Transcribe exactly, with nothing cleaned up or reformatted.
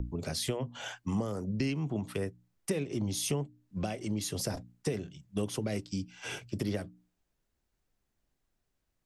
communication, mandem pour me faire telle émission, bah émission ça telle. Donc son bail qui qui était déjà